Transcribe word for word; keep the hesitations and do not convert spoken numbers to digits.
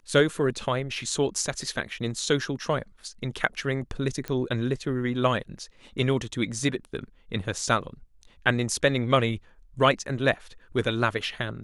So for a time she sought satisfaction in social triumphs, in capturing political and literary lions in order to exhibit them in her salon, and in spending money right and left with a lavish hand.